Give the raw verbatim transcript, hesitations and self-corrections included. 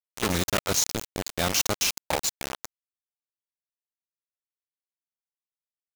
Kilometer östlich der Kernstadt Strausberg.